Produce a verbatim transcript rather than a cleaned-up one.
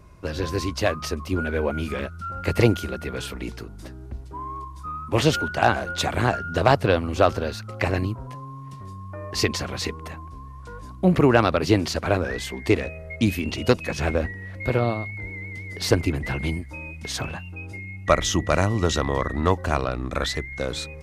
Les has desitjat sentir una veu amiga que trenqui la teva solitud. Vols escoltar, xerrar, debatre amb nosaltres cada nit? Sense recepta. Un programa per gent separada, soltera i fins i tot casada, però sentimentalment sola. Per superar el desamor no calen receptes,